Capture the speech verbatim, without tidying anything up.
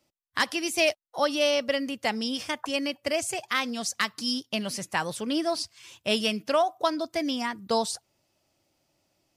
Aquí dice, oye, Brendita, mi hija tiene trece años aquí en los Estados Unidos. Ella entró cuando tenía dos